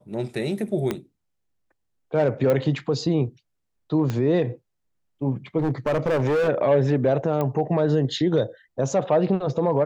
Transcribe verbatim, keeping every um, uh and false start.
Não tem tempo ruim. Cara, pior que, tipo assim, tu vê, tu, tipo assim, tu para pra ver a Liberta um pouco mais antiga, essa fase que nós estamos agora